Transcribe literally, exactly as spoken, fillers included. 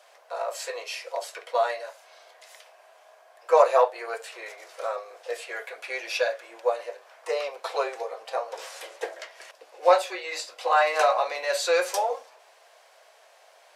uh, finish off the planer. God help you if you um, if you're a computer shaper, you won't have a damn clue what I'm telling you. Once we use the planer, I mean our surf form,